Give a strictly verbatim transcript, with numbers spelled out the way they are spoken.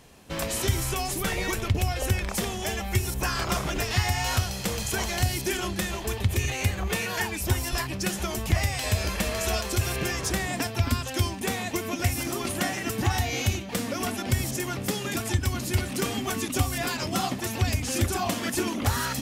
Seesaw swinging with the boys in two, and the feet are flying up in the air. Take a hey diddle diddle with the kitty in the middle, and he's swinging like it just don't care. So to the big hand at the high school dance with a lady who was ready to play. It wasn't me she was fooling, cause she knew what she was doing when she told me how to walk this way. She told me to rock